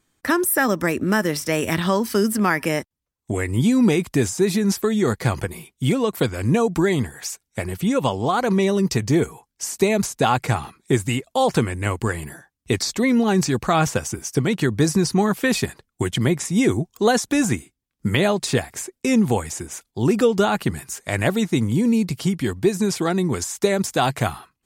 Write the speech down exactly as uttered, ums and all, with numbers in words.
Come celebrate Mother's Day at Whole Foods Market. When you make decisions for your company, you look for the no-brainers. And if you have a lot of mailing to do, Stamps dot com is the ultimate no-brainer. It streamlines your processes to make your business more efficient, which makes you less busy. Mail checks, invoices, legal documents, and everything you need to keep your business running with Stamps dot com.